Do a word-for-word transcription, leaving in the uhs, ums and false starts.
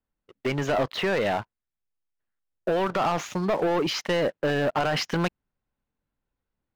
denize atıyor ya. Orada aslında o işte e, araştırma